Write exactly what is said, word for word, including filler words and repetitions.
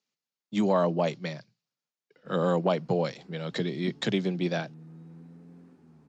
you are a white man or a white boy. You know, could it could even be that.